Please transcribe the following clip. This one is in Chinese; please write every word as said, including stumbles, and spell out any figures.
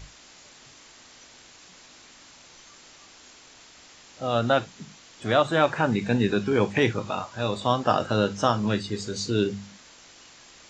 呃，那主要是要看你跟你的队友配合吧，还有双打他的站位其实是